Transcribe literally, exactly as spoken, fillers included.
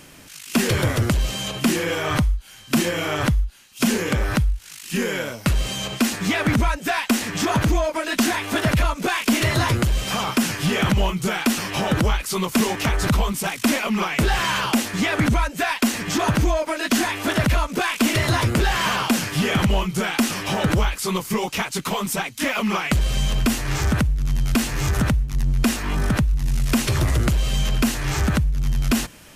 Yeah, yeah, yeah, yeah, yeah. Yeah, we run that. Drop raw on the track for the comeback. Hit it like, ha, yeah, I'm on that. Hot wax on the floor, catch a contact, get 'em like, blow. Yeah, we run that. Drop raw on the track for the comeback. Hit it like, blow. Yeah, I'm on that. Hot wax on the floor, catch a contact, get 'em like.